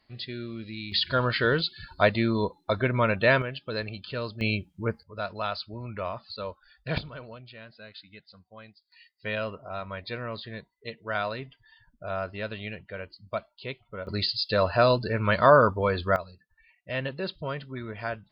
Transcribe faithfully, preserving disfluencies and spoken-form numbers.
to the skirmishers. I do a good amount of damage, but then he kills me with that last wound off. So there's my one chance to actually get some points. Failed. Uh, my general's unit, it rallied. Uh, the other unit got its butt kicked, but at least it still held. And my R R boys rallied. And at this point, we had